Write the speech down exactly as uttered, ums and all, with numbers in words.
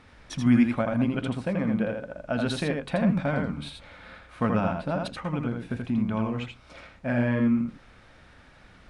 it's really quite a neat little thing, and uh, as I say, at ten pounds for that, that's probably about fifteen dollars. Um,